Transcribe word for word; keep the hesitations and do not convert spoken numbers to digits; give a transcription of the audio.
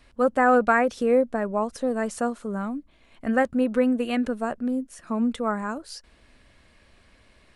Wilt thou abide here by Walter thyself alone, and let me bring the imp of Upmeads home to our house?"